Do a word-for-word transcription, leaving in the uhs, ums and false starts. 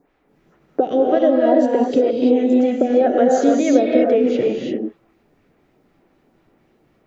But over the last decade, it has developed a seedy reputation.